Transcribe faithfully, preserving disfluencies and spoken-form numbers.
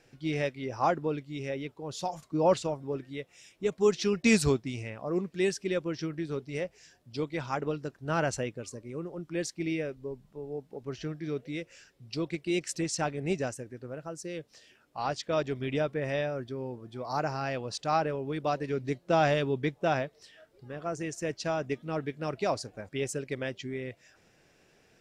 की है कि हार्ड बॉल की है, ये सॉफ्ट कोई और सॉफ्ट बॉल की है, ये अपॉर्चुनिटीज़ होती हैं और उन प्लेयर्स के लिए अपॉर्चुनिटीज़ होती है जो कि हार्ड बॉल तक ना रसाई कर सके। उन उन प्लेयर्स के लिए वो अपॉर्चुनिटीज़ होती है जो कि एक स्टेज से आगे नहीं जा सकते। तो मेरे ख्याल से आज का जो मीडिया पे है और जो जो आ रहा है वो स्टार है और वही बात है जो दिखता है वो बिकता है। तो मेरे ख्याल से इससे अच्छा दिखना और बिकना और क्या हो सकता है। पी एस एल के मैच हुए,